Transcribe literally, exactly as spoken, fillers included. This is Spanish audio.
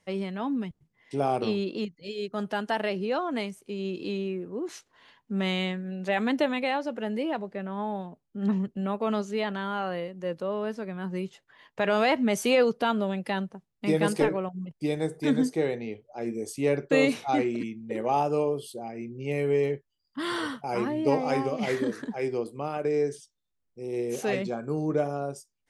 país enorme Claro. y, y, y con tantas regiones y, y uf, me, realmente me he quedado sorprendida porque no, no, no conocía nada de, de todo eso que me has dicho. Pero ves, me sigue gustando, me encanta, me Tienes encanta que, Colombia. tienes, tienes que venir. Hay Sí. desiertos, hay nevados, hay nieve, hay, Ay, do- ay, hay, do- hay, dos, ay. hay dos mares, eh, hay Sí. llanuras.